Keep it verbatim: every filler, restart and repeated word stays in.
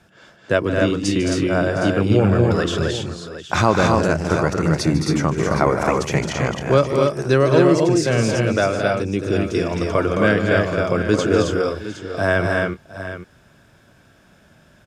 that would lead to uh, even warmer relations. How then has that progressed into Trump? How have things changed now? Well, well, there were always concerns about, about the nuclear deal on the part of America, on the part of Israel. Um, um,